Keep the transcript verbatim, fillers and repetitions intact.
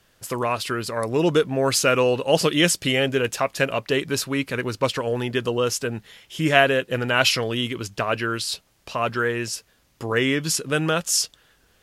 The rosters are a little bit more settled. Also, E S P N did a top ten update this week. I think it was Buster Olney did the list, and he had it in the National League. It was Dodgers, Padres, Braves, then Mets.